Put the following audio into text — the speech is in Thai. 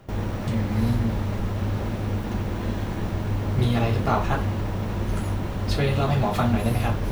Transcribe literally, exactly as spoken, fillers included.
มีอะไรหรือเปล่าครับช่วยเล่าให้หมอฟังหน่อยได้ไหมครับ